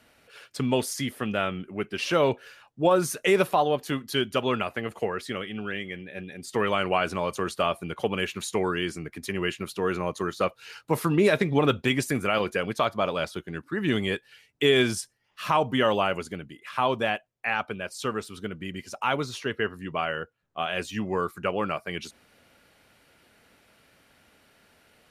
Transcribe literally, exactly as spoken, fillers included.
to most see from them with the show was a the follow-up to to Double or Nothing, of course, you know, in ring and and, and storyline wise and all that sort of stuff, and the culmination of stories and the continuation of stories and all that sort of stuff. But for me, I think one of the biggest things that I looked at, and we talked about it last week when we were previewing it, is how B R Live was going to be, how that app and that service was going to be, because I was a straight pay-per-view buyer, uh, as you were for Double or Nothing. It just